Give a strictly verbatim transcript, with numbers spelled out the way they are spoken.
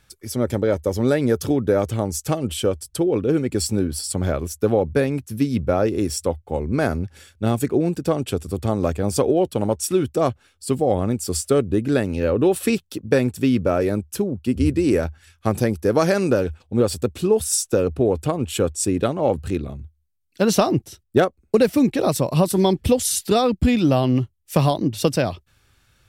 som jag kan berätta, som länge trodde att hans tandkött tålde hur mycket snus som helst. Det var Bengt Wiberg i Stockholm. Men när han fick ont i tandköttet och tandläkaren sa åt honom att sluta, så var han inte så stöddig längre. Och då fick Bengt Wiberg en tokig idé. Han tänkte, vad händer om jag sätter plåster på tandköttsidan av prillan? Är det sant? Ja. Och det funkar alltså? Alltså man plåstrar prillan för hand, så att säga?